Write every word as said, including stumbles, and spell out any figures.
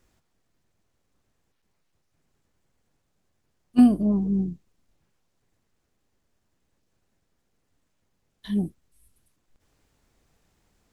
うんうんうん。はい。